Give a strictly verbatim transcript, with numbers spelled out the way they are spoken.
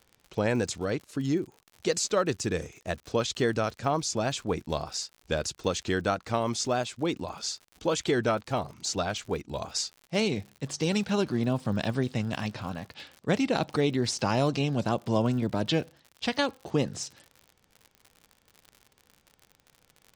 Plan that's right for you. Get started today at plushcare.com slash weight loss. That's plushcare.com slash weight loss. plushcare.com slash weight loss. Hey, it's Danny Pellegrino from Everything Iconic. Ready to upgrade your style game without blowing your budget? Check out Quince.